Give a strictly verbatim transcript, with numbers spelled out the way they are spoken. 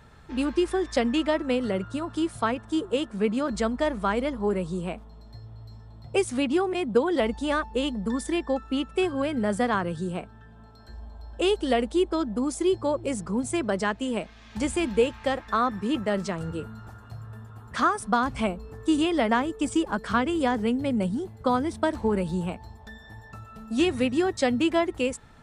Beautiful Chandigarh में लड़कियों की फाइट की एक वीडियो जमकर वायरल हो रही है। इस वीडियो में दो लड़कियां एक दूसरे को पीटते हुए नजर आ रही है। एक लड़की तो दूसरी को इस घूंसे बजाती है जिसे देखकर आप भी डर जाएंगे। खास बात है कि ये लड़ाई किसी अखाड़े या रिंग में नहीं, कॉलेज पर हो रही है। ये वीडियो चंडीगढ़ के